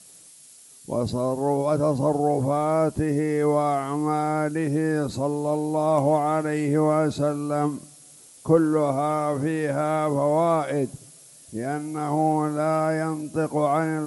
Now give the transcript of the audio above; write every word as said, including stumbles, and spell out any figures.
وتصرفاته وأعماله صلى الله عليه وسلم كلها فيها فوائد، لأنه لا ينطق عن